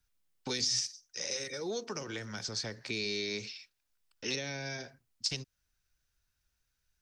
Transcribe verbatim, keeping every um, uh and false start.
Pues eh, hubo problemas, o sea que era,